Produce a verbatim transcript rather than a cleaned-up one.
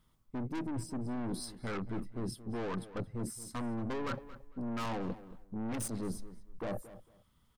He didn't seduce her with his words, but his somber, no messages that